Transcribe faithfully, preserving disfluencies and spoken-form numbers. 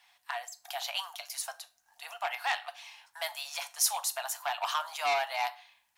är kanske enkelt just för att du, du är väl bara dig själv. Men det är jättesvårt att spela sig själv och han gör det